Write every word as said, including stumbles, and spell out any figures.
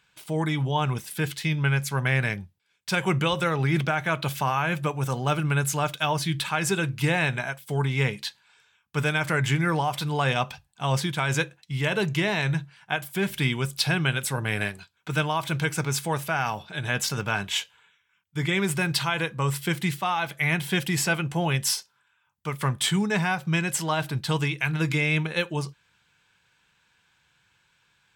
forty-one with fifteen minutes remaining. Tech would build their lead back out to five, but with eleven minutes left, L S U ties it again at forty-eight. But then after a Junior Lofton layup, L S U ties it yet again at fifty with ten minutes remaining. But then Lofton picks up his fourth foul and heads to the bench. The game is then tied at both fifty-five and fifty-seven points, but from two and a half minutes left until the end of the game, it was